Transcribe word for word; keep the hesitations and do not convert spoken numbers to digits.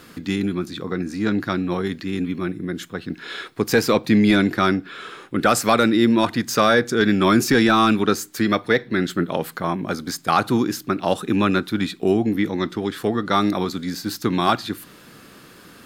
Ideen, wie man sich organisieren kann, neue Ideen, wie man eben entsprechend Prozesse optimieren kann. Und das war dann eben auch die Zeit in den neunziger Jahren, wo das Thema Projektmanagement aufkam. Also bis dato ist man auch immer natürlich irgendwie organisatorisch vorgegangen, aber so dieses systematische